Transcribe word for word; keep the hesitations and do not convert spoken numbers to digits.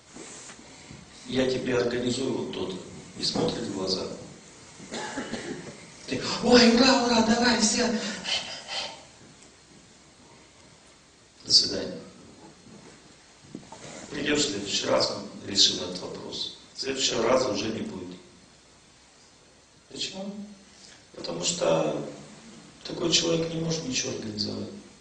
Я тебе организую вот тот. И смотрит в глаза. Ты, ой, ура, ура, давай, все. До свидания. Придешь в следующий раз, мы решим этот вопрос. В следующий раз уже не будет. Почему? Потому что такой человек не может ничего организовать.